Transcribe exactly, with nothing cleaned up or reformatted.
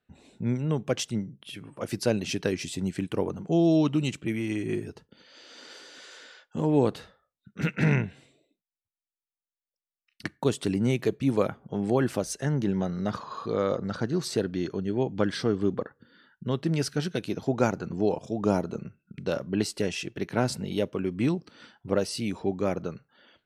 Ну, почти официально считающийся нефильтрованным. О, Дунич, привет. Вот. Костя, линейка пива Вольфас Энгельман нах, находил в Сербии, у него большой выбор. Но ты мне скажи какие-то. Хугарден, во, Хугарден. Да, блестящий, прекрасный. Я полюбил в России Хугарден.